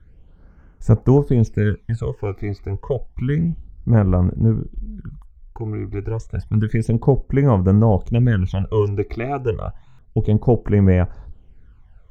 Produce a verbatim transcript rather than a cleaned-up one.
Så att då finns det, i så fall finns det en koppling mellan, nu kommer det bli drastiskt, men det finns en koppling av den nakna människan under kläderna och en koppling med